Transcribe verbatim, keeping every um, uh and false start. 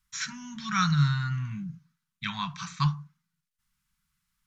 승부라는 영화 봤어?